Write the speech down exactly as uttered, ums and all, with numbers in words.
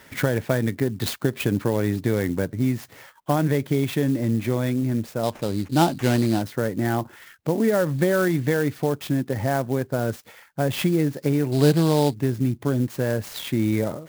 try to find a good description for what he's doing, but he's on vacation, enjoying himself, so he's not joining us right now. But we are very, very fortunate to have with us. Uh, she is a literal Disney princess. She uh,